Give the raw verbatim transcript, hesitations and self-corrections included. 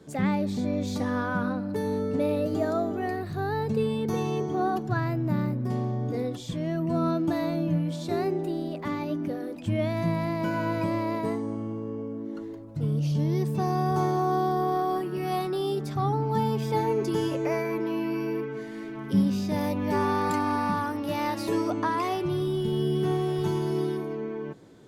在世上没有任何的逼迫患难能使我们与神的爱隔绝。你是否愿意成为神的儿女，一生让耶稣爱你？